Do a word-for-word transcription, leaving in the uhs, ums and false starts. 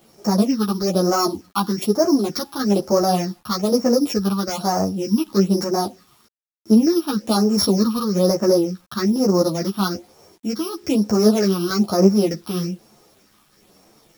தடவி விடும்போதெல்லாம் அதில் சிதறும் நட்சத்திரங்களைப் போல கவலைகளும் சிதறுவதாக எண்ணிக்கொள்கின்றனர். இன்னல்கள் தாங்கி சோர்வரும் வேளைகளில் கண்ணீர் ஒரு வடிகால் இதயத்தின் துயர்களை எல்லாம் கழுவி எடுத்து